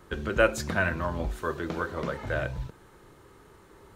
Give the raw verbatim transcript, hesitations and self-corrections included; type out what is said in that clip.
But that's kind of normal for a big workout like that.